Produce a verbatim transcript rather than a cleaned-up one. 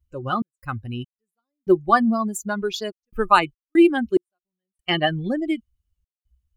The Wellness Company, the One Wellness membership, provide free monthly and unlimited